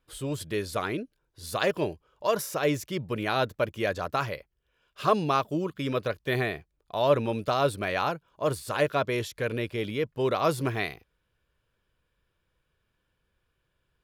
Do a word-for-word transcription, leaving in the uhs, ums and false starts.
خصوص ڈیزائن، ذائقوں اور سائز کی بنیاد پر کیا جاتا ہے۔ ہم معقول قیمت رکھتے ہیں اور ممتاز معیار اور ذائقہ پیش کرنے کے لیے پرعزم ہیں۔